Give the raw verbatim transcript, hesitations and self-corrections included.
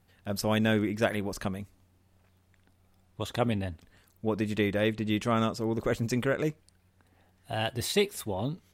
Um, so I know exactly what's coming. What's coming then? What did you do, Dave? Did you try and answer all the questions incorrectly? Uh, the sixth one